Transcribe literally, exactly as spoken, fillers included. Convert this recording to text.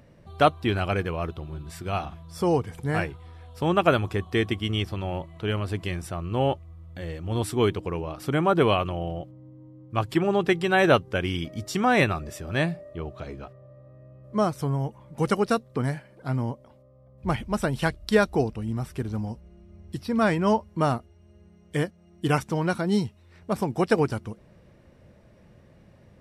だっていう流れではあると思うんですが、そうですね、はい、その中でも決定的にその鳥山石燕さんの、えー、ものすごいところは、それまではあの巻物的な絵だったり一枚絵なんですよね、妖怪が。まあそのごちゃごちゃっとね、あの、まあ、まさに百鬼夜行と言いますけれども、一枚のまあ絵イラストの中に、まあ、そのごちゃごちゃと